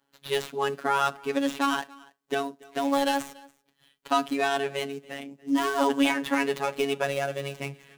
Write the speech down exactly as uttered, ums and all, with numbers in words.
Just one crop, give it a shot. Don't, don't let us talk you out of anything. No, we aren't trying to talk anybody out of anything.